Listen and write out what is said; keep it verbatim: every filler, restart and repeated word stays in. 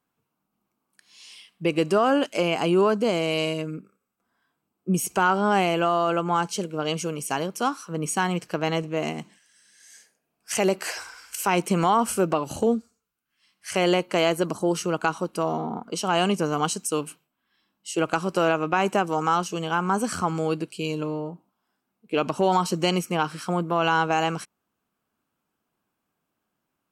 בגדול, היו עוד מספר לא, לא מועט של גברים שהוא ניסה לרצוח, וניסה אני מתכוונת בחלק fight him off וברחו, חלק היה איזה בחור שהוא לקח אותו, יש רעיון איתו, זה ממש עצוב, שהוא לקח אותו אליו הביתה, והוא אמר שהוא נראה מה זה חמוד, כאילו, כאילו הבחור אמר שדניס נראה הכי חמוד בעולם, והיה להם הכי...